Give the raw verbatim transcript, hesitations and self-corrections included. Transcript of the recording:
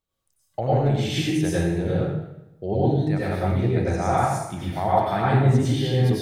Ordentlich Schicksende rund der Familie besaß die Frau keine sicheren